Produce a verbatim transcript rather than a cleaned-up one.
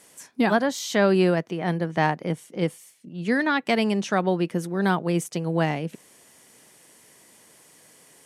Yeah. Let us show you at the end of that if if you're not getting in trouble because we're not wasting away.